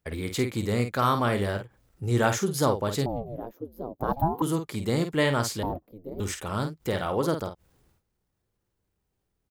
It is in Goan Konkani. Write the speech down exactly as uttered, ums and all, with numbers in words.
गाडयेचें कितेंय काम आयल्यार निराशूच जावपाचें न्ही. तुजो कितेंय प्लॅन आसल्यार दुश्काळांत तेरावो जाता.